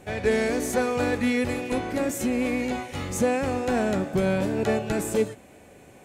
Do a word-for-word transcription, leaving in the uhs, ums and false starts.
Ada salah dirimu kasih, salah pada nasib.